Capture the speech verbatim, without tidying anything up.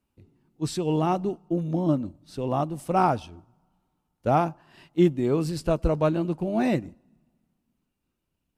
o seu lado humano, o seu lado frágil, tá? E Deus está trabalhando com ele.